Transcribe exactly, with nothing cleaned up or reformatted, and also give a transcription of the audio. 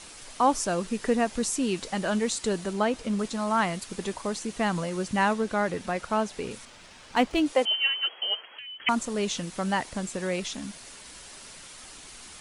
Also, he could have perceived and understood the light in which an alliance with the De Courcy family was now regarded by Crosbie. I think that he had consolation from that consideration.